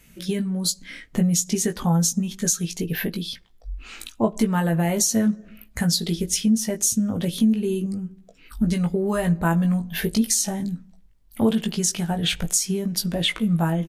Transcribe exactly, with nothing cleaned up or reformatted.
reagieren musst, dann ist diese Trance nicht das Richtige für dich. Optimalerweise kannst du dich jetzt hinsetzen oder hinlegen und in Ruhe ein paar Minuten für dich sein. Oder du gehst gerade spazieren, zum Beispiel im Wald.